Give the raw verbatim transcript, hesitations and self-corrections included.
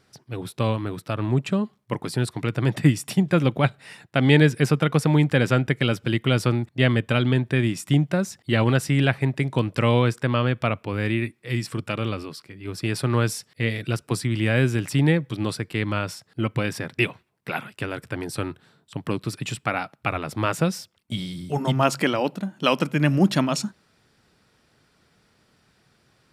Me gustó, me gustaron mucho por cuestiones completamente distintas, lo cual también es, es otra cosa muy interesante, que las películas son diametralmente distintas y aún así la gente encontró este mame para poder ir y disfrutar de las dos. Que digo, si eso no es eh, las posibilidades del cine, pues no sé qué más lo puede ser. Digo, claro, hay que hablar que también son, son productos hechos para, para las masas. Y, Uno y, más que la otra. La otra tiene mucha masa.